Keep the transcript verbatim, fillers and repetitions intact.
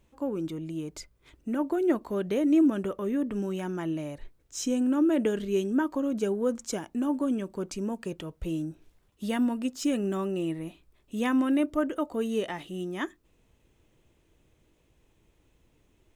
kowinjo liet. Nogonyo kode ni mondo oyud muya maler. Chieng' nomedo rieny ma koro jawuoth cha nogonyo koti moketo piny. Yamo gi chieng' nong'ire. Yamo ne pod ok oyie ahinya.